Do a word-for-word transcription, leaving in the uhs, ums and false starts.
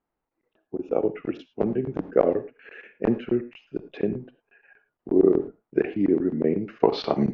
Without responding, the guard entered the tent, where he remained for some